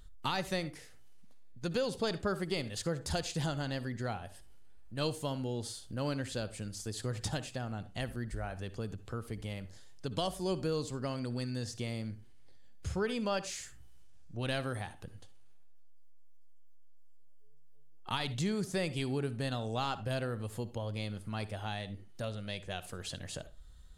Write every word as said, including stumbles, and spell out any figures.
I think the Bills played a perfect game. They scored a touchdown on every drive. No fumbles, no interceptions. They scored a touchdown on every drive. They played the perfect game. The Buffalo Bills were going to win this game pretty much whatever happened. I do think it would have been a lot better of a football game if Micah Hyde doesn't make that first interception.